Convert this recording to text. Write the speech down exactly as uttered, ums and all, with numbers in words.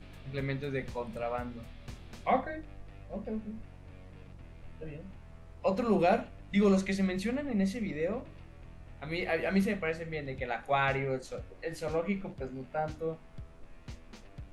Simplemente es de contrabando. Ok, ok, ok. Está bien. Otro lugar, digo, los que se mencionan en ese video, a mí, a, a mí se me parecen bien, de que el acuario, el, zo, el zoológico, pues no tanto.